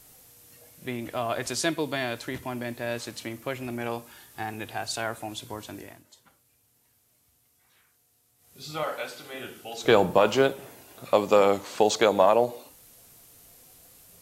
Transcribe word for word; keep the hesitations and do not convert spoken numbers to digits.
being, uh, it's a simple band, a three-point band test. It's being pushed in the middle, and it has styrofoam supports on the end. This is our estimated full-scale budget of the full-scale model.